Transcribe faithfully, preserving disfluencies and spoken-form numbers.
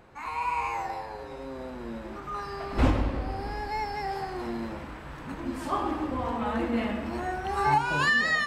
Sao itu orang lainnya?